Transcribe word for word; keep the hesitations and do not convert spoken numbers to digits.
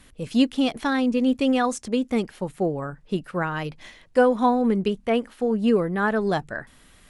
"If you can't find anything else to be thankful for," he cried, "go home and be thankful you are not a leper."